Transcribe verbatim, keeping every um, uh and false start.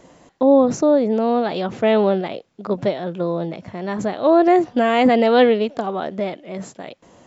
oh so you know like your friend won't like go back alone that kind then I was like oh that's nice I never really thought about that as like